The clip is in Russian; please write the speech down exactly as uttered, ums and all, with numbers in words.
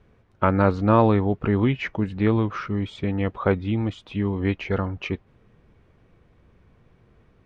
Она знала его привычку, сделавшуюся необходимостью вечером читать.